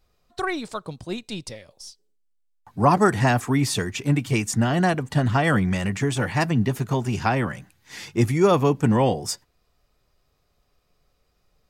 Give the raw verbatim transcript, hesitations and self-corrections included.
three for complete details. Robert Half research indicates nine out of ten hiring managers are having difficulty hiring. If you have open roles,